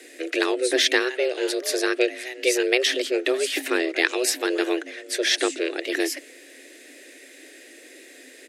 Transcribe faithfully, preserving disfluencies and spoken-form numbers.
und Glaubensstapel, um sozusagen diesen menschlichen Durchfall der Auswanderung zu stoppen und ihre